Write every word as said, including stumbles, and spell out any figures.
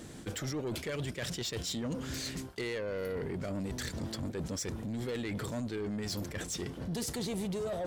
Toujours au cœur du quartier Châtillon et, euh, et ben on est très content d'être dans cette nouvelle et grande maison de quartier. De ce que j'ai vu dehors,